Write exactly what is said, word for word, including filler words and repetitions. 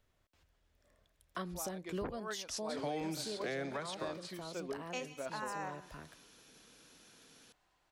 Am Sankt Lorenz-Strom homes and restaurants. It's, uh,